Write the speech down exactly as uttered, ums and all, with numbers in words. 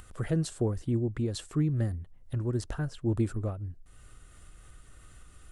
For henceforth ye will be as free men, and what is past will be forgotten.